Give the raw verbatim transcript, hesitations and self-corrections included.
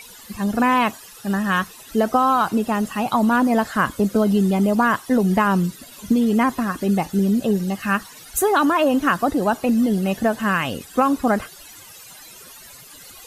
ครั้งแรกนะคะแล้วก็มีการใช้อัลมาเนี่ยแหละค่ะเป็นตัวยืนยันได้ว่าหลุมดำนี่หน้าตาเป็นแบบนี้เองนะคะซึ่งอัลมาเองค่ะก็ถือว่าเป็นหนึ่งในเครือข่ายกล้องโทรทัศน์